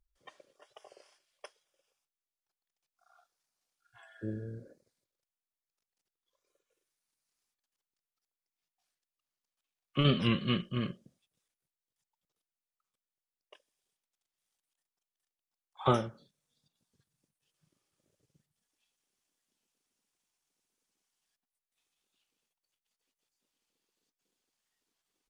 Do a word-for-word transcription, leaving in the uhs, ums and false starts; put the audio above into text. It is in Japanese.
へえ。うんうんうんうん。はい。